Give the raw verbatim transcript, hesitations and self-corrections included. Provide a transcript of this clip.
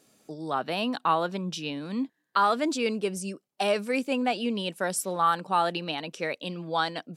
loving Olive and June. Olive and June gives you everything that you need for a salon quality manicure in one